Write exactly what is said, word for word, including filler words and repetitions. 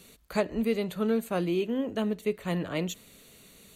Könnten wir den Tunnel verlegen, damit wir keinen Einschlag